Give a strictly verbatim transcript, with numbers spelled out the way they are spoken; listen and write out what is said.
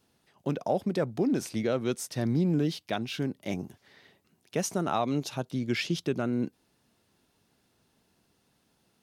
Und auch mit der Bundesliga wird es terminlich ganz schön eng. Gestern Abend hat die Geschichte dann